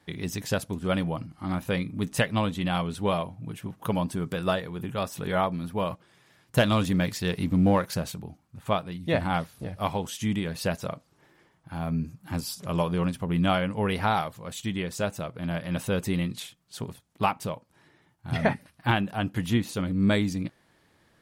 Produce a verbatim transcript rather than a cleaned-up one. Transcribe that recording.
is accessible to anyone. And I think with technology now as well, which we'll come on to a bit later with regards to your album as well, technology makes it even more accessible. The fact that you yeah, can have yeah. a whole studio set up, um, as a lot of the audience probably know and already have, a studio set up in a in a thirteen inch sort of laptop, um, yeah. and and produce some amazing